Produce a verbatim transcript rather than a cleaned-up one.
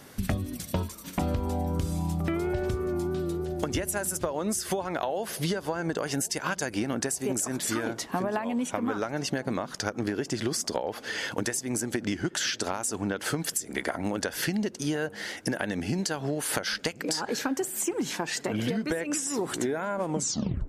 Und jetzt heißt es bei uns, Vorhang auf, wir wollen mit euch ins Theater gehen und deswegen sind wir... Haben wir lange nicht gemacht. Haben wir lange nicht mehr gemacht, hatten wir richtig Lust drauf und deswegen sind wir in die Höchststraße hundertfünfzehn gegangen und da findet ihr in einem Hinterhof versteckt... Ja, ich fand das ziemlich versteckt, wir haben ein bisschen gesucht. Ja, man muss...